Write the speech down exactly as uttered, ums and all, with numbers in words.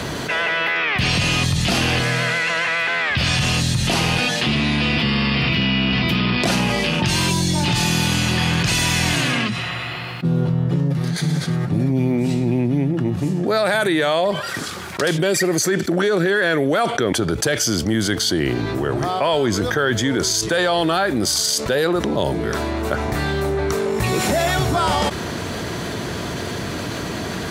Well, howdy, y'all. Ray Benson of Asleep at the Wheel here, and welcome to the Texas music scene, where we always encourage you to stay all night and stay a little longer.